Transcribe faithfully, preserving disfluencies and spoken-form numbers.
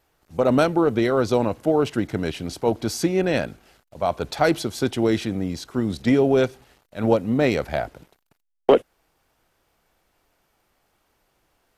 But a member of the Arizona Forestry Commission spoke to C N N about the types of situation these crews deal with and what may have happened.